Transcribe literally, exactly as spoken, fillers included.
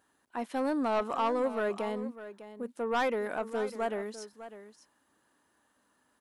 I fell in love all over again with the writer of those letters.